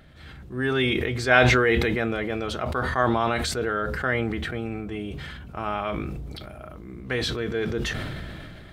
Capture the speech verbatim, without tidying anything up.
really exaggerate again the, again those upper harmonics that are occurring between the um, uh, basically the the two